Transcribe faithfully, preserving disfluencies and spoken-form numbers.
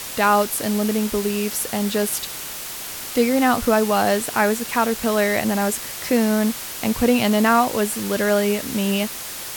doubts and limiting beliefs and just figuring out who I was. I was a caterpillar and then I was a cocoon, and quitting In-N-Out was literally me